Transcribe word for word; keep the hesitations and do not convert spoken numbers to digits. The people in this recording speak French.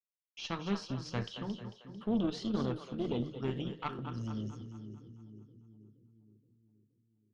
Chargé son Sakian fonde aussi dans la foulée la librairie Art Disease.